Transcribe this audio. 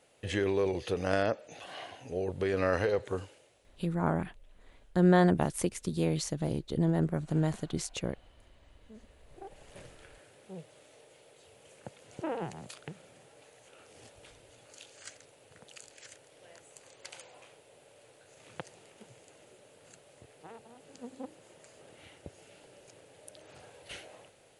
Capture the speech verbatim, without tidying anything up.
You a little tonight, Lord being our helper. Irara, a man about sixty years of age and a member of the Methodist Church.